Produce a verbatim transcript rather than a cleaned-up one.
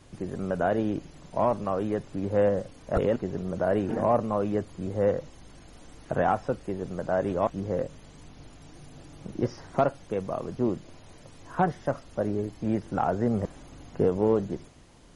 की जिम्मेदारी और नौइयत की है, एल की जिम्मेदारी और नौइयत की है, रियासत की जिम्मेदारी और की है। इस फर्क के बावजूद हर शख्स पर यह चीज लाजिम है कि वो जिस